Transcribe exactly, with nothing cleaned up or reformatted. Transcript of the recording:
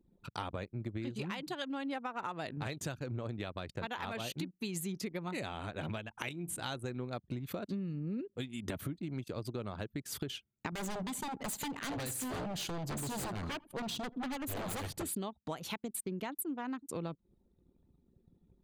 arbeiten gewesen. Die einen Tag im neuen Jahr war er arbeiten. Einen Tag im neuen Jahr war ich dann arbeiten. Hat er einmal Stippvisite gemacht. Ja, da haben wir eine eins A-Sendung abgeliefert. Mhm. Und da fühlte ich mich auch sogar noch halbwegs frisch. Aber so ein bisschen, es fing an, dass du schon so, so Kopf und Schnuppen hattest. Ja, und sagtest noch, boah, ich habe jetzt den ganzen Weihnachtsurlaub